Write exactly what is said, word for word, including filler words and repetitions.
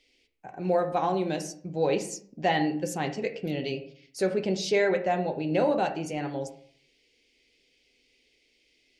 a more voluminous voice than the scientific community. So if we can share with them what we know about these animals,